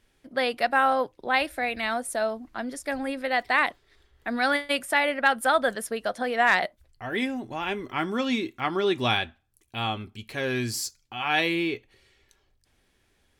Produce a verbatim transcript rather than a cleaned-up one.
like about life right now, so I'm just gonna leave it at that. I'm really excited about Zelda this week, I'll tell you that. Are you? Well, I'm I'm really I'm really glad um because I